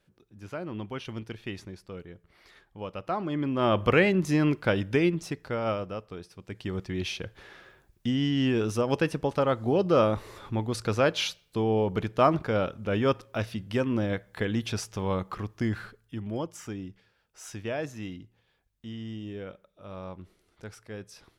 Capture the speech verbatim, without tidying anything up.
дизайном, но больше в интерфейсной истории. Вот, а там именно брендинг, идентика, да, то есть вот такие вот вещи. И за вот эти полтора года могу сказать, что Британка дает офигенное количество крутых эмоций, связей и, э, так сказать,